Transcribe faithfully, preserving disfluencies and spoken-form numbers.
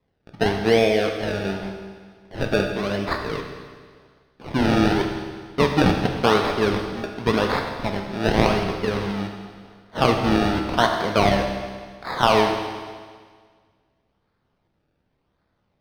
the role of a bracer who isn't the person, the most kind of wide in how you talk about how